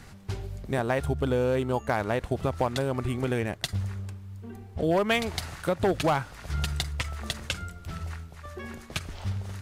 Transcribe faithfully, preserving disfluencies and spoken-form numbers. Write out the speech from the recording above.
เนี่ยไล่ทุบไปเลยมีโอกาสไล่ทุบสปอนเนอร์มันทิ้งไปเลยเนี่ยโอ้ยแม่งกระตุกว่ะ